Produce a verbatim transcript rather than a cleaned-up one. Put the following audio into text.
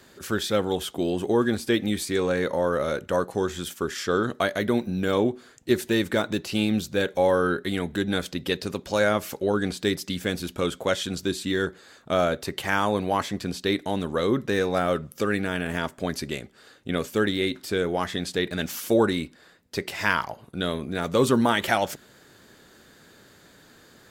for several schools. Oregon State and U C L A are uh, dark horses for sure. I, I don't know if they've got the teams that are, you know, good enough to get to the playoff. Oregon State's defense has posed questions this year uh, to Cal and Washington State on the road. They allowed thirty-nine and a half points a game, you know, thirty-eight to Washington State and then forty to Cal. No, now those are my California.